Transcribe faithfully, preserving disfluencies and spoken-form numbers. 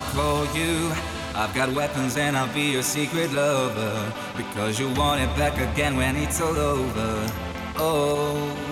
For you, I've got weapons and I'll be your secret lover, because you want it back again when it's all over. Oh.